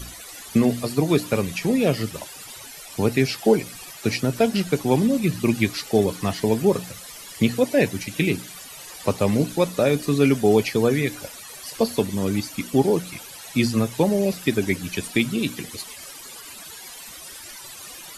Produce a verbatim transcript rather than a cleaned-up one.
Ну, а с другой стороны, чего я ожидал? В этой школе, точно так же, как во многих других школах нашего города, не хватает учителей. Потому хватаются за любого человека, способного вести уроки и знакомого с педагогической деятельностью.